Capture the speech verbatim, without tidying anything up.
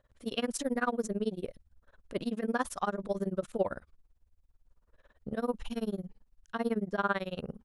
The answer now was immediate, but even less audible than before. No pain. I am dying.